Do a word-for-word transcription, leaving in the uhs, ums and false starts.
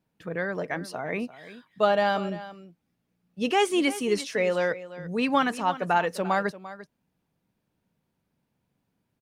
Twitter. Like, I'm sorry. But um, you guys need to see this trailer. We want to talk about it. So Margaret.